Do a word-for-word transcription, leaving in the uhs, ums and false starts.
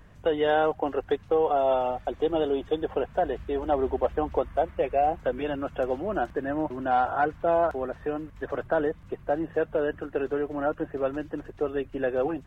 Ya con respecto a, al tema de los incendios forestales, que es una preocupación constante acá también en nuestra comuna. Tenemos una alta población de forestales que están insertas dentro del territorio comunal, principalmente en el sector de Quilacagüín.